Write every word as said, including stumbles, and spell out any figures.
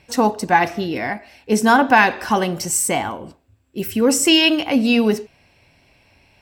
talked about here is not about culling to sell. If you're seeing a ewe with